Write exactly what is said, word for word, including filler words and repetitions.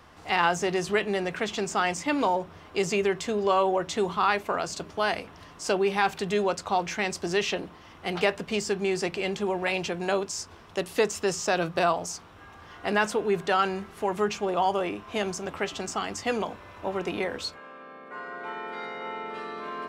as it is written in the Christian Science hymnal, is either too low or too high for us to play. So we have to do what's called transposition and get the piece of music into a range of notes that fits this set of bells. And that's what we've done for virtually all the hymns in the Christian Science hymnal over the years.